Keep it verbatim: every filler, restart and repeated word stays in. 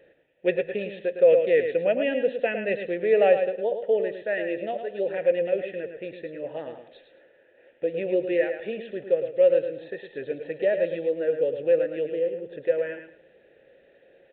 with the peace that God gives. And when we understand this, we realise that what Paul is saying is not that you'll have an emotion of peace in your heart, but you will be at peace with God's brothers and sisters, and together you will know God's will, and you'll be able to go out